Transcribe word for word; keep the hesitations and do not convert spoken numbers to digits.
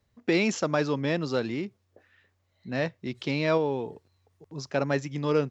pensa mais ou menos ali, né? E quem é o, os caras mais ignorantes